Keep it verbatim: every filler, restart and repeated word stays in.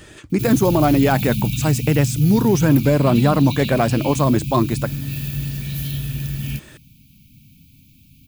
Miten suomalainen jääkiekko saisi edes murusen verran Jarmo Kekäläisen osaamispankista